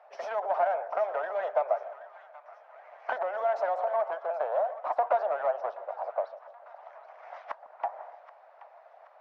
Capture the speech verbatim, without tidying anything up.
주시려고 하는 그런 면류관이 있단 말이에요. 그 면류관을 제가 설명을 드릴 텐데 다섯 가지 면류관이 주어집니다. 다섯 가지.